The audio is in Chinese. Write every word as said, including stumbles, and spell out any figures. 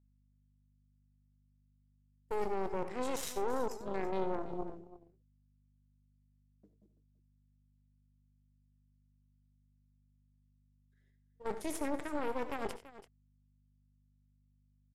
对对对，它是实物性的内容。我之前看了一个调查，